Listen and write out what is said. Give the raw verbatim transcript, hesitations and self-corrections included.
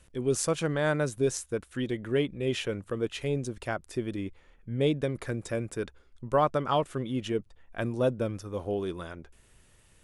It was such a man as this that freed a great nation from the chains of captivity, made them contented, brought them out from Egypt, and led them to the Holy Land.